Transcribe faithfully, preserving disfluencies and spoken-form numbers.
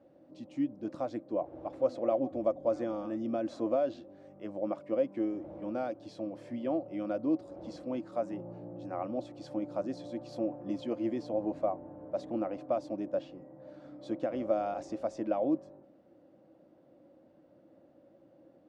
Attitude de trajectoire. Parfois sur la route on va croiser un animal sauvage et vous remarquerez qu'il y en a qui sont fuyants et il y en a d'autres qui se font écraser. Généralement ceux qui se font écraser c'est ceux qui sont les yeux rivés sur vos phares parce qu'on n'arrive pas à s'en détacher. Ceux qui arrivent à, à s'effacer de la route,